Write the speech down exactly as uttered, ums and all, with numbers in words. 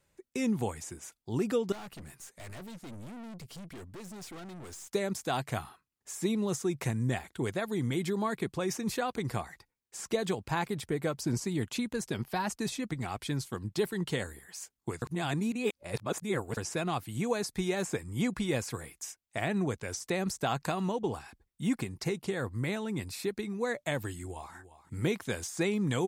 Invoices, legal documents, and everything you need to keep your business running with Stamps dot com. Seamlessly connect with every major marketplace and shopping cart. Schedule package pickups and see your cheapest and fastest shipping options from different carriers. With immediate percent off U S P S and U P S rates. And with the Stamps dot com mobile app, you can take care of mailing and shipping wherever you are. Make the same no